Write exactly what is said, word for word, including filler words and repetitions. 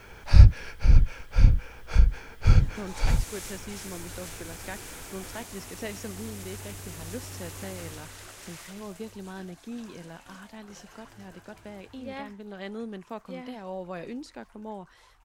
Nogle træk, skulle jeg til at sige, som om vi står og spiller skak. Nogle træk, vi skal tage, som vi egentlig ikke rigtig har lyst til at tage, eller som kræver virkelig meget energi, eller ah, der er lige så godt her, det kan godt være, at jeg egentlig ja. gerne vil noget andet, men for at komme ja. derover, hvor jeg ønsker at komme over,